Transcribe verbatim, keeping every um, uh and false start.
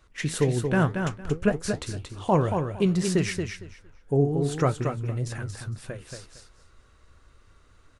She saw doubt, perplexity, horror, indecision, all struggling in his handsome face.